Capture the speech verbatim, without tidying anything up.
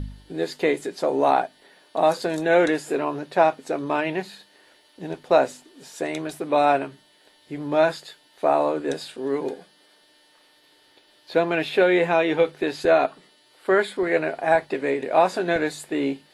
In this case, it's a lot. Also notice that on the top it's a minus and a plus, the same as the bottom. You must follow this rule. So I'm going to show you how you hook this up. First, we're going to activate it. Also notice the